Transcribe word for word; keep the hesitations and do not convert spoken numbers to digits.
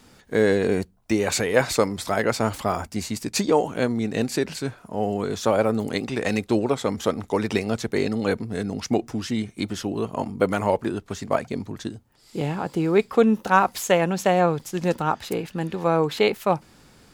Øh, det er sager, som strækker sig fra de sidste ti år af min ansættelse, og øh, så er der nogle enkelte anekdoter, som sådan går lidt længere tilbage, nogle af dem, øh, nogle små pudsige episoder om, hvad man har oplevet på sin vej gennem politiet. Ja, og det er jo ikke kun drabssager. Nu sagde jeg jo tidligere drabschef, men du var jo chef for